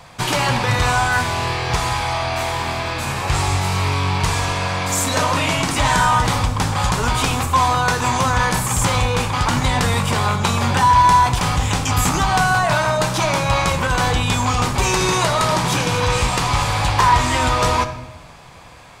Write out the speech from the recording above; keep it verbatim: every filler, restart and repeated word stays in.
can bear. Slowing down, looking for the words to say. I'm never coming back. It's not okay, but it will be okay. I know.